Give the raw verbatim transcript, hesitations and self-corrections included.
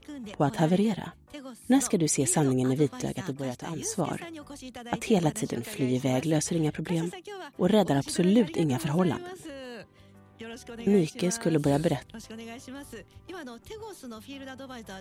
Och att haverera. När ska du se sanningen i vitögat och börja ta ansvar? Att hela tiden fly iväg löser inga problem och räddar absolut inga förhållanden. Nike skulle börja berätta